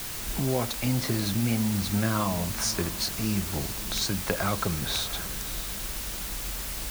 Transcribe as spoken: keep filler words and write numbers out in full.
What enters men's mouths, it's evil, said the alchemist.